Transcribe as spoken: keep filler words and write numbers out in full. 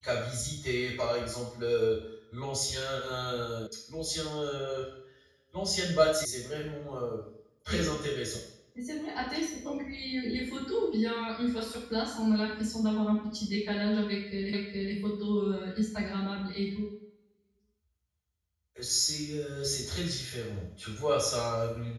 qu'à visiter, par exemple, euh, l'ancien, euh, l'ancien, euh, l'ancienne bâtisse. C'est vraiment euh, très intéressant. Et c'est vrai, à Thaïs, c'est donc les, les photos, ou bien une fois sur place, on a l'impression d'avoir un petit décalage avec les, avec les photos euh, Instagrammables et tout. C'est euh, c'est très différent. Tu vois, ça a une